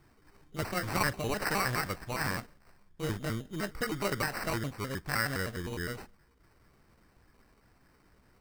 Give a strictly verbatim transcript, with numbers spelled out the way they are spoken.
Like, for example, let's say I have a client who's been, you know, pretty good about saving for retirement every year.